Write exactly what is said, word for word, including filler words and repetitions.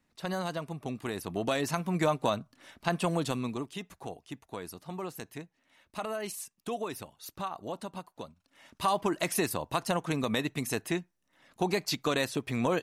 천연 화장품 봉프레에서 모바일 상품 교환권, 판촉물 전문 그룹 기프코, 기프코에서 텀블러 세트, 파라다이스 도고에서 스파 워터파크권, 파워풀 X에서 박찬호 크림과 메디핑 세트, 고객 직거래 쇼핑몰